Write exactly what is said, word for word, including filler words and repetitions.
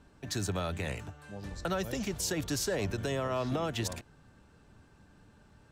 characters of our game, and I think it's safe to say that they are our largest